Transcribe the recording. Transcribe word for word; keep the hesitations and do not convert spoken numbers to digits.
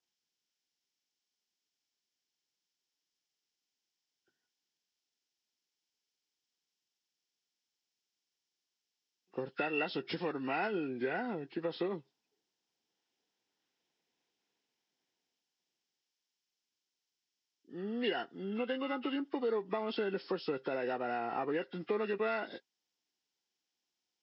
Cortar lazos, qué formal, ya, ¿qué pasó? Mira, no tengo tanto tiempo, pero vamos a hacer el esfuerzo de estar acá para apoyarte en todo lo que pueda.